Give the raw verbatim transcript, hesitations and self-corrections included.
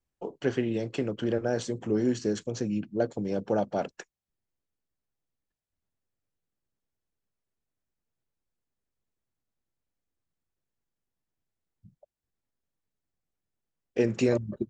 preferirían que no tuviera nada de esto incluido y ustedes conseguir la comida por aparte? Entiendo.